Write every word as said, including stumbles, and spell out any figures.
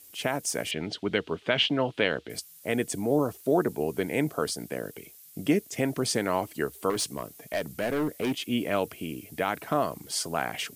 chat sessions with a professional therapist, and it's more affordable than in-person therapy. Get ten percent off your first month at betterhelp.com slash